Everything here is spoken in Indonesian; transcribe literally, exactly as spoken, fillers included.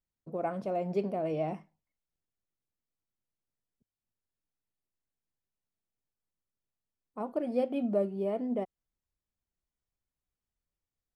Kurang challenging kali ya. Aku kerja di bagian da-